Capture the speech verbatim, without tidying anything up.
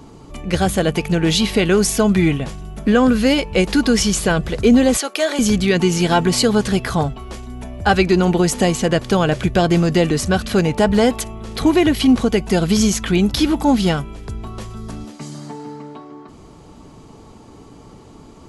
Grâce à la technologie Fellows sans bulle, l'enlever est tout aussi simple et ne laisse aucun résidu indésirable sur votre écran. Avec de nombreuses tailles s'adaptant à la plupart des modèles de smartphones et tablettes, trouvez le film protecteur VisiScreen qui vous convient.